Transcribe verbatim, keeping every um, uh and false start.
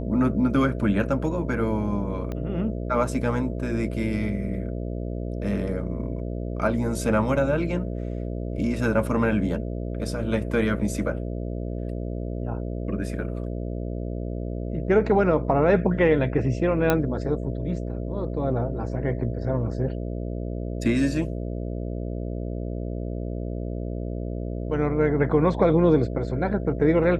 No, no te voy a spoilear tampoco, pero Ujú, ujú. está básicamente de que eh, alguien se enamora de alguien y se transforma en el villano. Esa es la historia principal, Ya. por decir algo. Y creo que, bueno, para la época en la que se hicieron eran demasiado futuristas, ¿no? Toda la, la saga que empezaron a hacer. Sí, sí, sí. Bueno, re- reconozco algunos de los personajes, pero te digo, realmente